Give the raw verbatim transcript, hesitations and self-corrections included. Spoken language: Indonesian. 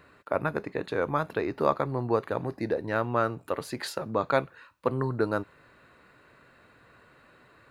Karena ketika cewek matre itu akan membuat kamu tidak nyaman, tersiksa, bahkan penuh dengan